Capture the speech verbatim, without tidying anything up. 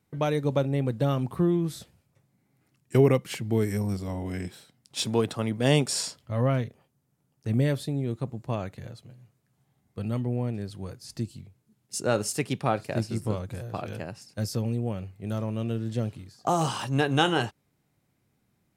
Everybody go by the name of Dom Cruz. Yo, what up? It's your boy Ill as always. It's your boy Tony Banks. All right. They may have seen you a couple podcasts, man. But number one is what? Sticky. Uh, the Sticky Podcast. Sticky is Podcast. The podcast. Yeah. That's the only one. You're not on none of the junkies. Oh, n- none of.